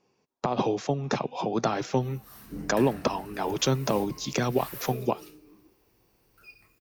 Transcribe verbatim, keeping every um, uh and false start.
八號風球好大風，九龍塘牛津道依家橫風橫